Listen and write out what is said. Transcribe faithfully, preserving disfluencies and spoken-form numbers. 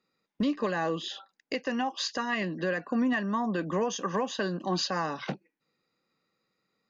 Nikolaus est un Ortsteil de la commune allemande de Groß Rosseln en Sarre.